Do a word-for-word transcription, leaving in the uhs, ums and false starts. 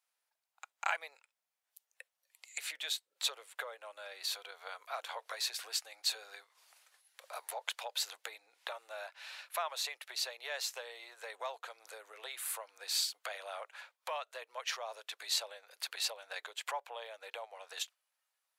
I mean, if you're just sort of going on a sort of um, ad hoc basis, listening to the uh, vox pops that have been done there, farmers seem to be saying, yes, they, they welcome the relief from this bailout, but they'd much rather to be selling to be selling their goods properly, and they don't want this